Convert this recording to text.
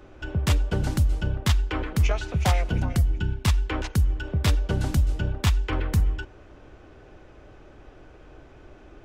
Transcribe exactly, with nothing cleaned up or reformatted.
Justifiably.